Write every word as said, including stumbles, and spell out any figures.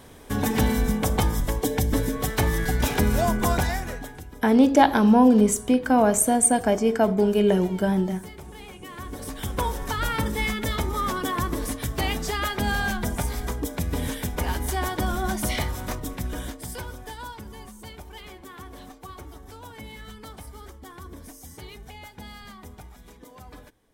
Anita Among ni spika wa sasa katika bunge la Uganda.